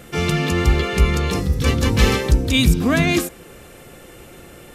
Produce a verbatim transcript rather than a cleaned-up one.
His grace